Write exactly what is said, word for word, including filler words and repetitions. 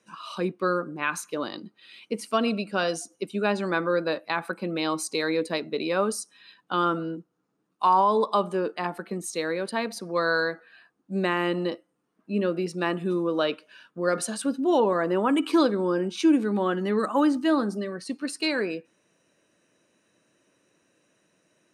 hyper masculine. It's funny because if you guys remember the African male stereotype videos, um, all of the African stereotypes were men, you know, these men who were like, were obsessed with war and they wanted to kill everyone and shoot everyone. And they were always villains and they were super scary.